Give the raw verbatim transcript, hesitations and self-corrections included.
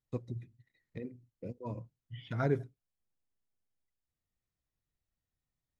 بالظبط كده. يعني هو مش عارف.